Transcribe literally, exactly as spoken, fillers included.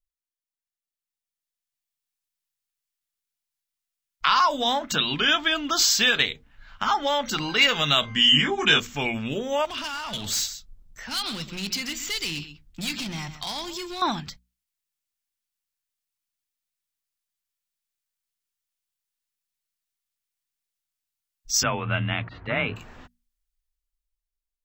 I want to live in the city. I want to live in a beautiful, warm house. Come with me to the city. You can have all you want. So the next day,